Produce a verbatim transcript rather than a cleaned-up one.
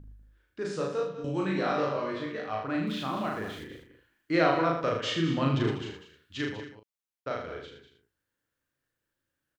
તે સતત ભોગોને યાદ અપાવે છે કે આપણે અહીં શા માટે છીએ. એ આપણા તર્કશીલ મન જેવું છે જે ભક્તા કરે છે.